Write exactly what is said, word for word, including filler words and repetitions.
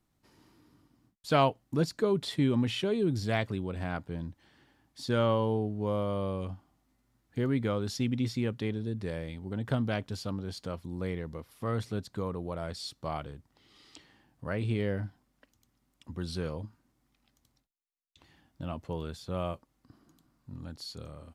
So let's go to, I'm going to show you exactly what happened. So uh, here we go, the C B D C update of the day. We're going to come back to some of this stuff later, but first let's go to what I spotted. Right here, Brazil. Then I'll pull this up. Let's uh,